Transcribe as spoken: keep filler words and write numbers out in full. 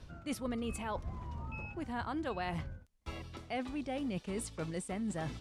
This woman needs help with her underwear. Everyday knickers from Licenza.